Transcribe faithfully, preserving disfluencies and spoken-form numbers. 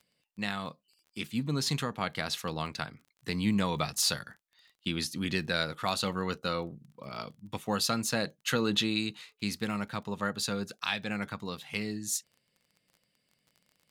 Now, if you've been listening to our podcast for a long time, then you know about Sir. He was, we did the crossover with the uh, Before Sunset trilogy. He's been on a couple of our episodes. I've been on a couple of his.